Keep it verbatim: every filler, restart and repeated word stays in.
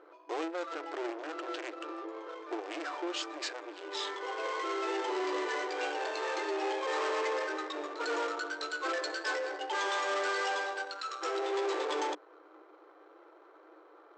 όλα τα πρωινά του Τρίτου, ο ήχος της αυγής.